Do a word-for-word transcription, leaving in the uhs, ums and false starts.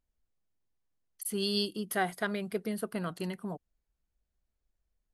Sí, y sabes también que pienso que no tiene como